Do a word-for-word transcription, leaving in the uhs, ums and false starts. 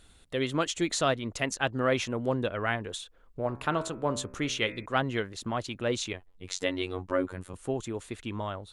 There is much to excite intense admiration and wonder around us. One cannot at once appreciate the grandeur of this mighty glacier, extending unbroken for forty or fifty miles.